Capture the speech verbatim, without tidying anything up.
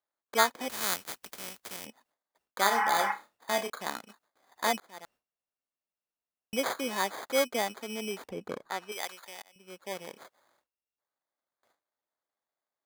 Got it high, got it high, had a crown, and sat up. This we had still done from the newspaper of the editor and the reporters.